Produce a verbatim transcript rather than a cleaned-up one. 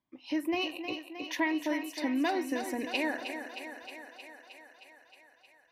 His name, his name translates to Moses in Arabic.